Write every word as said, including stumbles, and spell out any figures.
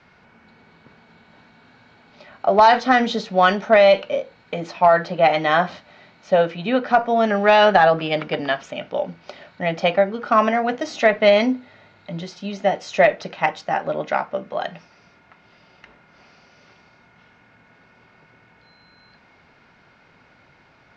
A lot of times just one prick is hard to get enough. So if you do a couple in a row, that'll be a good enough sample. We're going to take our glucometer with the strip in and just use that strip to catch that little drop of blood.